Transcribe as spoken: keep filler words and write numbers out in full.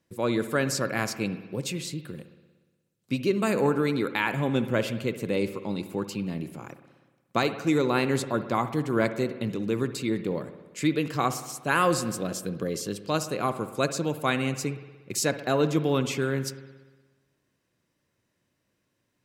If all your friends start asking, what's your secret? Begin by ordering your at-home impression kit today for only fourteen ninety-five. Bite Clear aligners are doctor-directed and delivered to your door. Treatment costs thousands less than braces, plus they offer flexible financing, accept eligible insurance,